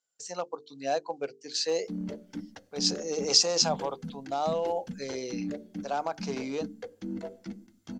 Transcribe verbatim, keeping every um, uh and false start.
tiene la oportunidad de convertirse, pues, ese desafortunado eh, drama que viven